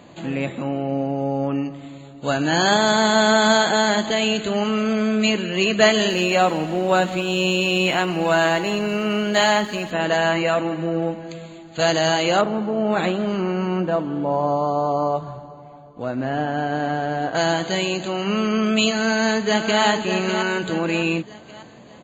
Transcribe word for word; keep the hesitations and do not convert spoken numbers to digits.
يفلحون وما آتيتم من ربا ليربو في أموال الناس فلا يربو فلا يربو عند الله وما آتيتم من زكاة تريد